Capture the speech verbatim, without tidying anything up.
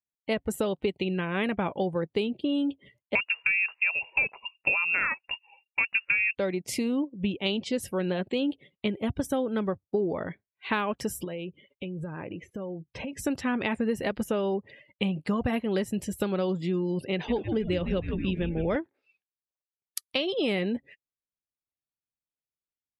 episode fifty-nine about overthinking, thirty-two, be anxious for nothing, and episode number four, how to slay anxiety. So take some time after this episode and go back and listen to some of those jewels, and hopefully they'll help you even more. And